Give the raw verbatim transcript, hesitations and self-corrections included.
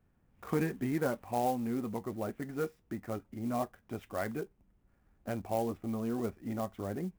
Could it be that Paul knew the Book of Life exists because Enoch described it, and Paul is familiar with Enoch's writing?